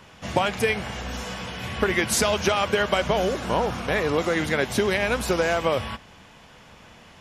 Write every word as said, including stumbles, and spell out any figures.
Bunting. Pretty good sell job there by Bo. Oh, man, it looked like he was going to two-hand him, so they have a